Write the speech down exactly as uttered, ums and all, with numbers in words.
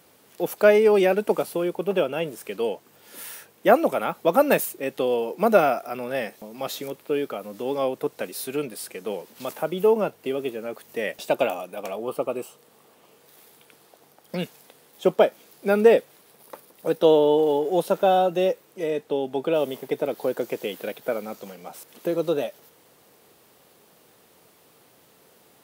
オフ会をやるとかそういうことではないんですけど、やんのかな分かんないです。えっとまだあのね、まあ、仕事というかあの動画を撮ったりするんですけど、まあ、旅動画っていうわけじゃなくて、明日からだから大阪です。うんしょっぱいなんで、えっと大阪で、えっと僕らを見かけたら声かけていただけたらなと思います。ということで